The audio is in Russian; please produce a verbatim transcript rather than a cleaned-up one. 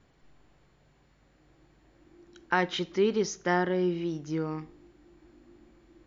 а четыре старые видео